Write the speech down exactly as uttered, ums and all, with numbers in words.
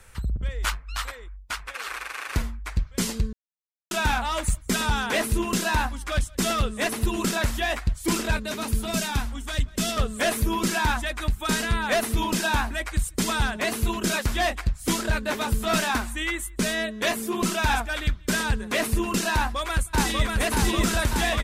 All Star, é surra, os gostosos, é surra, che, surra da vassoura, os vaidosos, é surra, che Guevara, é surra, Black Squad, é surra, che, surra da vassoura, System, é surra, calibrada, é surra, bombas, é surra, che.